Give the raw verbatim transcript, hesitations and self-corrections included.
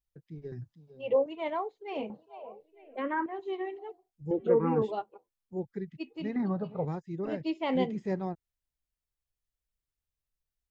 Heroine है ना उसमें, क्या नाम है उस हीरोइन का? वो जो भी प्रभास, होगा। वो कृति, कृति नहीं नहीं वो तो प्रभास हीरो है। कृति सेनन। कृति सेनन।